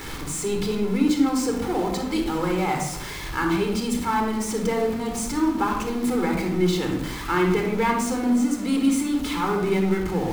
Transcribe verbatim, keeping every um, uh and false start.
seeking regional support of the O A S. And Haiti's Prime Minister Designate still battling for recognition. I'm Debbie Ransom and this is B B C Caribbean Report.